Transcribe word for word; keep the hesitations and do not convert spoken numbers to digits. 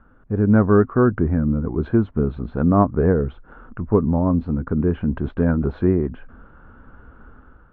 It had never occurred to him that it was his business, and not theirs, to put Mons in a condition to stand a siege.